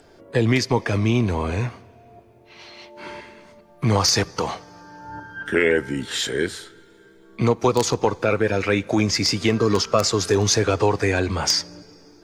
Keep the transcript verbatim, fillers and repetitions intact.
El mismo camino, ¿eh? No acepto. ¿Qué dices? No puedo soportar ver al rey Quincy siguiendo los pasos de un segador de almas.